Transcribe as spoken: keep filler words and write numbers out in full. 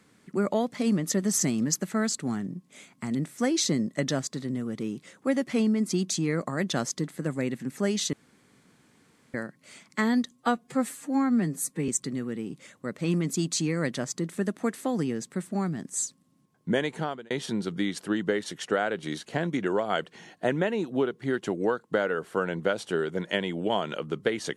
where all payments are the same as the first one, an inflation-adjusted annuity, where the payments each year are adjusted for the rate of inflation, and a performance-based annuity, where payments each year are adjusted for the portfolio's performance. Many combinations of these three basic strategies can be derived, and many would appear to work better for an investor than any one of the basic